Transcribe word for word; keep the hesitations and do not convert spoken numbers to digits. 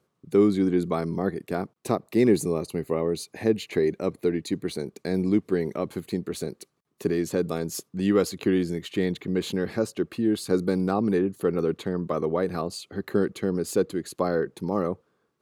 Those leaders by market cap. Top gainers in the last twenty-four hours. HedgeTrade up thirty-two percent and Loopring up fifteen percent. Today's headlines. The U S Securities and Exchange Commissioner Hester Peirce has been nominated for another term by the White House. Her current term is set to expire tomorrow.